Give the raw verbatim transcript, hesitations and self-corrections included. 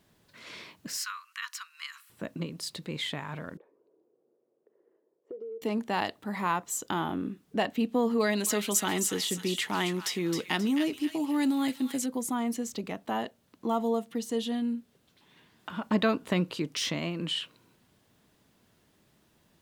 So that's a myth that needs to be shattered. So do you think that perhaps um, that people who are in the social sciences should be trying to emulate people who are in the life and physical sciences to get that level of precision? I don't think you change